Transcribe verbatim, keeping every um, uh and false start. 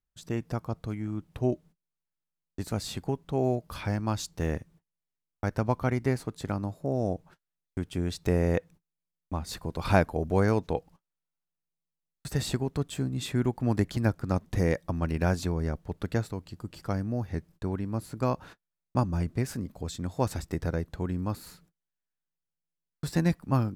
していたかというと、実は仕事を変えまして、変えたばかりでそちらの方を集中して、まあ、仕事早く覚えようと。そして仕事中に収録もできなくなって、あんまりラジオやポッドキャストを聞く機会も減っておりますが、まあ、マイペースに更新の方はさせていただいております。そしてね、まあ、